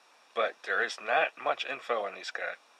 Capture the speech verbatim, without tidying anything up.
but there is not much info on these guys.